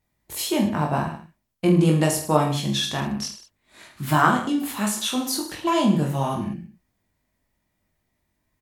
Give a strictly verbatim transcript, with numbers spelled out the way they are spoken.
Pfchen aber, in dem das Bäumchen stand, war ihm fast schon zu klein geworden.